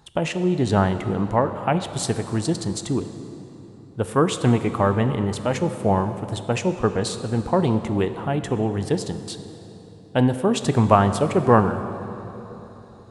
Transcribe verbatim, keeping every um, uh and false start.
specially designed to impart high specific resistance to it. The first to make a carbon in a special form for the special purpose of imparting to it high total resistance, and the first to combine such a burner